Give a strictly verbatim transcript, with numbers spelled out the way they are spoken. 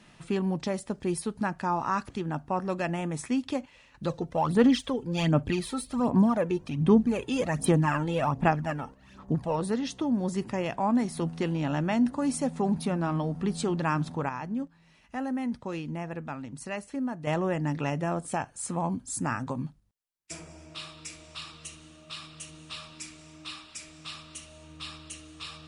u filmu često prisutna kao aktivna podloga neme slike, dok u pozorištu njeno prisustvo mora biti dublje i racionalnije opravdano. U pozorištu muzika je onaj suptilni element koji se funkcionalno upliće u dramsku radnju, element koji neverbalnim sredstvima deluje na gledaoca svom snagom.